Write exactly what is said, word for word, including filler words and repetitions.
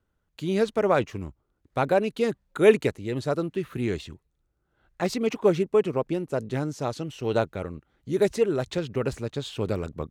کینٛہہ حض پرواے چھُنہٕ، پگاہ نہٕ کینٛہہ کٲلۍ کٮ۪تھ ییٚمہِ ساتہٕ تُہۍ فری ٲسِو اسہِ مےٚ چھُ کٲشِرۍ پٲٹھۍ رۄپین ژتجی ہَن ساسن سودا کرُن، یہِ گژھِ لچھس ڈۄڈس لچھس سودا لگ بگ